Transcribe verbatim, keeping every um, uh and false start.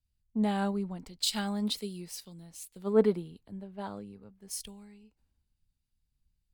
Now we want to challenge the usefulness, the validity, and the value of the story.